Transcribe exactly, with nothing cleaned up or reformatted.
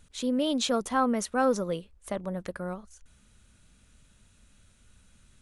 "She means she'll tell Miss Rosalie," said one of the girls.